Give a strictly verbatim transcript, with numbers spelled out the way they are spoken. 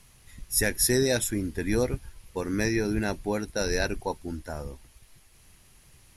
Se accede a su interior por medio de una puerta de arco apuntado.